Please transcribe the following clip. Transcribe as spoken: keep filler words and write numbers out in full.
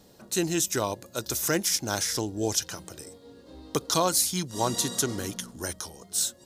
in his job at the French National Water Company because he wanted to make records.